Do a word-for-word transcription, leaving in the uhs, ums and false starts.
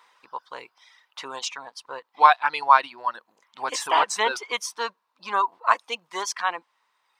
people play two instruments. But why? I mean, why do you want it? What's it's the? What's vent- the? It's the. You know, I think this kind of